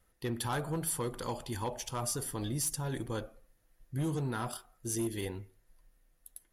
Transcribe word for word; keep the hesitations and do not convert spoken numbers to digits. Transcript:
Dem Talgrund folgt auch die Hauptstrasse von Liestal über Büren nach Seewen.